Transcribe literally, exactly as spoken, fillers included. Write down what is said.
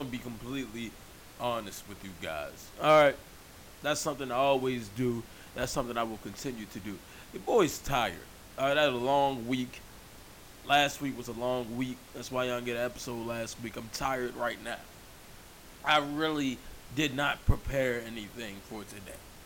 gonna be completely honest with you guys. All right, that's something I always do. That's something I will continue to do. Your boy's tired. All right, I had a long week. Last week was a long week. That's why y'all didn't get an episode last week. I'm tired right now. I really did not prepare anything for today.